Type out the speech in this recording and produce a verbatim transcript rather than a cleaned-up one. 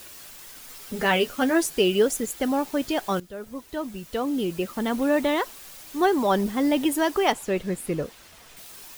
গাড়ীখনৰ ষ্টেৰিঅ' ছিষ্টেমৰ সৈতে অন্তৰ্ভুক্ত বিতং নিৰ্দেশনাবোৰৰ দ্বাৰা মই মন ভাল লাগি যোৱাগৈ আচৰিত হৈছিলোঁ।